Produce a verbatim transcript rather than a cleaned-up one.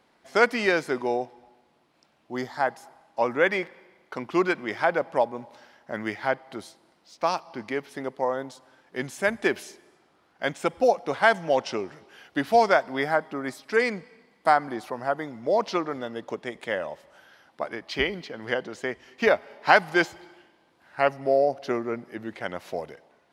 thirty years ago, we had already concluded we had a problem, and we had to start to give Singaporeans incentives and support to have more children. Before that, we had to restrain families from having more children than they could take care of. But it changed, and we had to say, here, have this, have more children if you can afford it.